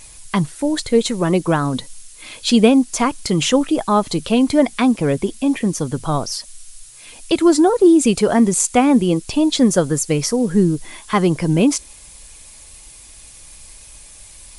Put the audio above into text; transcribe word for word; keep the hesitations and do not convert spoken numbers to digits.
and forced her to run aground. She then tacked and shortly after came to an anchor at the entrance of the pass. It was not easy to understand the intentions of this vessel who, having commenced